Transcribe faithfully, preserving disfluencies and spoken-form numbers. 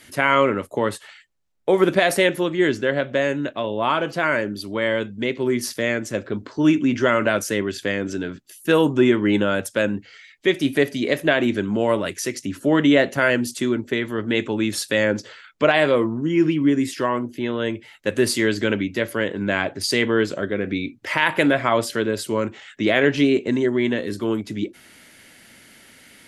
town. And of course, over the past handful of years, there have been a lot of times where Maple Leafs fans have completely drowned out Sabres fans and have filled the arena. It's been fifty-fifty, if not even more, like sixty forty at times, too, in favor of Maple Leafs fans. But I have a really, really strong feeling that this year is going to be different and that the Sabres are going to be packing the house for this one. The energy in the arena is going to be